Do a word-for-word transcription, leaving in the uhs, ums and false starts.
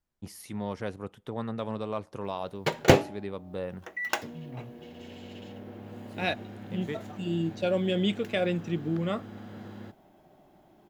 benissimo, cioè soprattutto quando andavano dall'altro lato, si vedeva bene. Eh, E inve- infatti c'era un mio amico che era in tribuna